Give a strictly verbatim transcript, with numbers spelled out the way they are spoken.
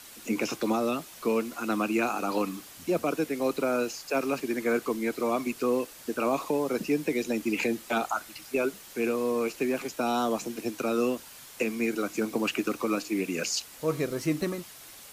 en Casa Tomada con Ana María Aragón. Y aparte tengo otras charlas que tienen que ver con mi otro ámbito de trabajo reciente, que es la inteligencia artificial, pero este viaje está bastante centrado en mi relación como escritor con las librerías. Jorge, recientemente